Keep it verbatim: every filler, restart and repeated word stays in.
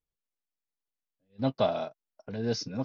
なんか、あれですね。